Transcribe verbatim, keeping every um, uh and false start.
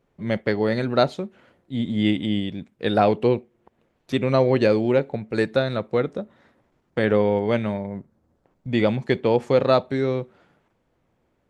me pegó en el brazo y, y- y el auto tiene una bolladura completa en la puerta, pero bueno, digamos que todo fue rápido.